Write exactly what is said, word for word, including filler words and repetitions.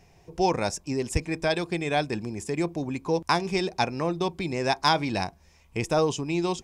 Porras y del secretario general del Ministerio Público, Ángel Arnoldo Pineda Ávila. Estados Unidos